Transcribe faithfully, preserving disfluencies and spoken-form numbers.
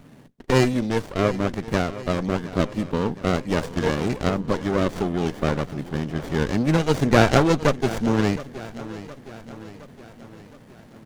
A, you missed our market cap, uh, market cap people uh, yesterday, um, but you're also really fired up with these Rangers here. And you know, listen, guy, I woke up this morning.